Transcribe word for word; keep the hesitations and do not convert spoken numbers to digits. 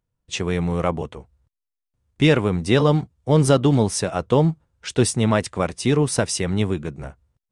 работу. Первым делом он задумался о том, что снимать квартиру совсем невыгодно.